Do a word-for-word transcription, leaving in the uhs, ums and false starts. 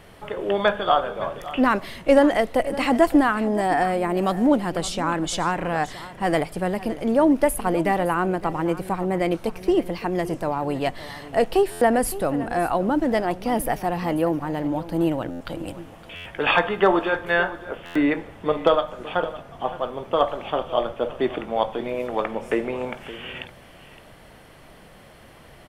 ومثل على ذلك. نعم، إذا تحدثنا عن يعني مضمون هذا الشعار من شعار هذا الاحتفال، لكن اليوم تسعى الإدارة العامة طبعا للدفاع المدني بتكثيف الحملات التوعوية، كيف لمستم أو ما مدى انعكاس أثرها اليوم على المواطنين والمقيمين؟ الحقيقة وجدنا في منطلق الحرص عفوا منطلق الحرص على تثقيف المواطنين والمقيمين